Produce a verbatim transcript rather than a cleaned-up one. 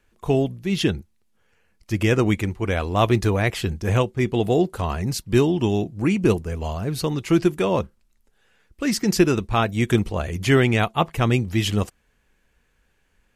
called Vision. Together we can put our love into action to help people of all kinds build or rebuild their lives on the truth of God. Please consider the part you can play during our upcoming Vision of